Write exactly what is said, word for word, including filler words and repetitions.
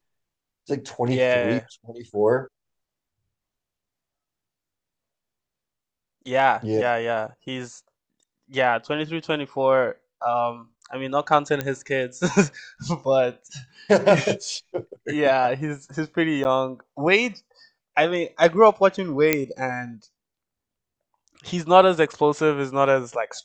It's like twenty-three, Yeah. twenty-four. Yeah, Yeah. yeah, yeah. He's yeah, twenty-three, twenty-four. Um, I mean, not counting his kids, but yeah, he's he's pretty young. Wade, I mean, I grew up watching Wade, and he's not as explosive, he's not as like